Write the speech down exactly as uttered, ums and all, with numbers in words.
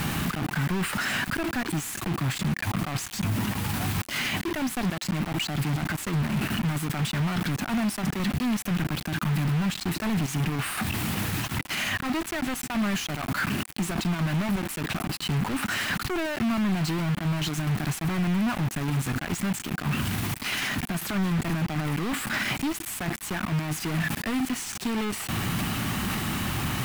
kropka ruf kropka is ukośnik polski. Witam serdecznie po przerwie wakacyjnej. Nazywam się Margaret Adam-Softyr i jestem reporterką wiadomości w telewizji RUF. Audycja Wyspa ma już rok i zaczynamy nowy cykl odcinków, który, mamy nadzieję, pomoże zainteresowanym nauce języka islandzkiego. Na stronie internetowej RUF jest sekcja o nazwie Auðskilið